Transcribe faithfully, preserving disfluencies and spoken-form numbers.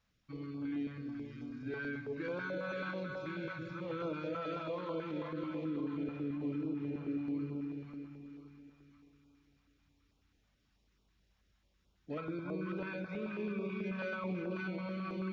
للزكاة فاعلون والذين هم